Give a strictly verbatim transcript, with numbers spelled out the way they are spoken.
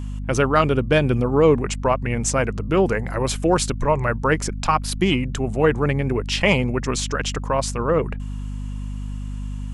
As I rounded a bend in the road which brought me in sight of the building, I was forced to put on my brakes at top speed to avoid running into a chain which was stretched across the road.